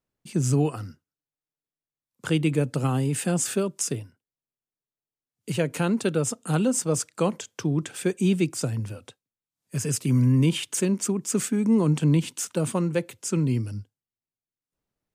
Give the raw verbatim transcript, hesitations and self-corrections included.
so an. Prediger drei, Vers vierzehn. Ich erkannte, dass alles, was Gott tut, für ewig sein wird. Es ist ihm nichts hinzuzufügen und nichts davon wegzunehmen.